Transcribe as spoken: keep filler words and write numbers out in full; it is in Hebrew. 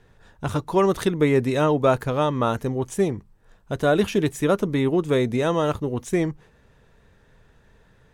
אך הכל מתחיל בידיעה ובהכרה מה אתם רוצים. התהליך של יצירת הבהירות והידיעה מה אנחנו רוצים